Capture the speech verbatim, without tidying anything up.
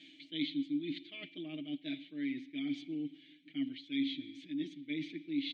conversations, and we've talked a lot about that phrase, gospel conversations, and it's basically